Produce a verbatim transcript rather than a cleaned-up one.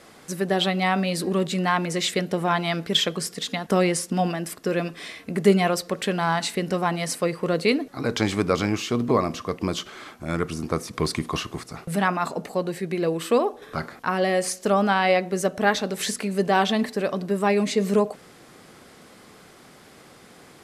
Z wydarzeniami, z urodzinami, ze świętowaniem pierwszego stycznia. To jest moment, w którym Gdynia rozpoczyna świętowanie swoich urodzin. Ale część wydarzeń już się odbyła, na przykład mecz reprezentacji Polski w koszykówce. W ramach obchodów jubileuszu, tak. Ale strona jakby zaprasza do wszystkich wydarzeń, które odbywają się w roku.